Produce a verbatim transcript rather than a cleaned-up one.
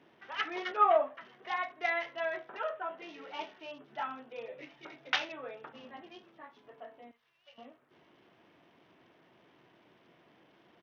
We know that there there is still something you exchange down there. Anyway, please, I didn't touch the person's thing.